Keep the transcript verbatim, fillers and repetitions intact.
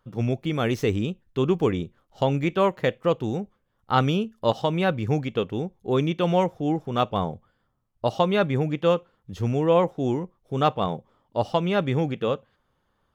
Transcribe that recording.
ভুমুকি মাৰিছেহি তদুপৰি সংগীতৰ ক্ষেত্ৰতো আমি অসমীয়া বিহুগীততো ঐনিতমৰ সুৰ শুনা পাওঁ অসমীয়া বিহুগীতত ঝুমুৰৰ সুৰ শুনা পাওঁ অসমীয়া বিহুগীতত